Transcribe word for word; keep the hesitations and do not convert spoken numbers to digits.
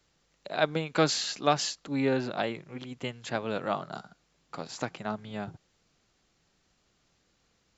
I mean, cause last two years I really didn't travel around ah, cause stuck in army ah.